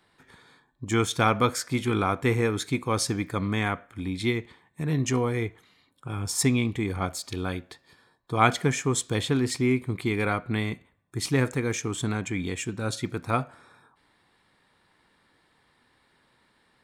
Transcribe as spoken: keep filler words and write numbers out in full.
جو star books کی جو لاتے ہیں اس کی کاسٹ سے بھی کم میں آپ لیجئے and enjoy singing to your hearts delight. تو آج کا شو اسپیشل اس لیے کیونکہ اگر آپ نے پچھلے ہفتے کا شو سنا جو یشو داس جی پہ تھا,